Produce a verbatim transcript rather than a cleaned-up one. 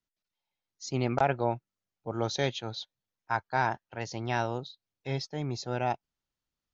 Sin embargo, por los hechos acá reseñados, esta emisora